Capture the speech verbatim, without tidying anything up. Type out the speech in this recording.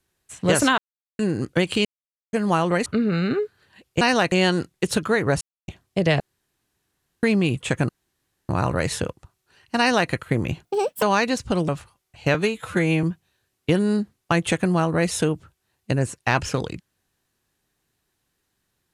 Listen yes. up. Making wild rice. Mm-hmm. I like, and it's a great recipe. It is. Creamy chicken wild rice soup. And I like a creamy. Mm-hmm. So I just put a little heavy cream in my chicken wild rice soup, and it's absolutely